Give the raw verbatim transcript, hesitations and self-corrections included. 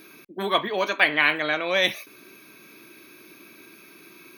กูกับพี่โอ๊ตจะแต่งงานกันแล้วนะเว้ย